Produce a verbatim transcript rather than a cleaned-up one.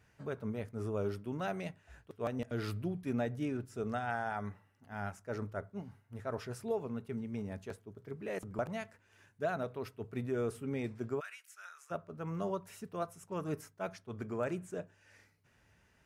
об этом я их называю ждунами, то они ждут и надеются на, скажем так, ну, нехорошее слово, но тем не менее часто употребляется, договорняк, да, на то, что при, сумеет договориться с Западом, но вот ситуация складывается так, что договориться